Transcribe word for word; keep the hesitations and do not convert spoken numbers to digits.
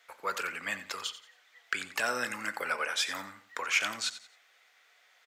Cuatro elementos, pintada en una colaboración por Jans